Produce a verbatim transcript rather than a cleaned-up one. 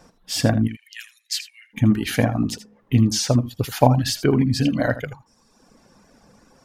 Samuel Yellen's work can be found in some of the finest buildings in America.